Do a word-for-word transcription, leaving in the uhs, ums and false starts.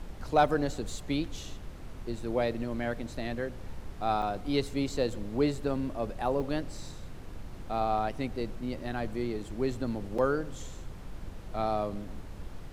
cleverness of speech is the way, the New American Standard. Uh, E S V says wisdom of eloquence. Uh, I think that the N I V is wisdom of words. Um,